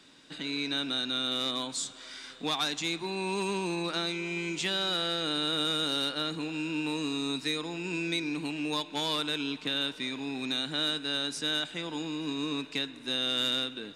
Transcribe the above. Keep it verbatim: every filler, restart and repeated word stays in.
حين مناص وعجبوا أن جاءهم منذر منهم وقال الكافرون هذا ساحر كذاب